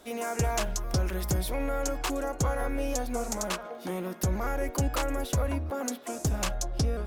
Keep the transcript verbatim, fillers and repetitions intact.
ni hablar, todo el resto es una locura, para mí ya es normal. Me lo tomaré con calma, shorty, pa' no explotar, yeah.